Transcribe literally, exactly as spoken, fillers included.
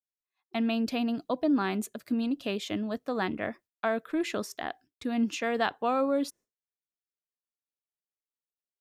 and maintaining open lines of communication with the lender are a crucial step to ensure that borrowers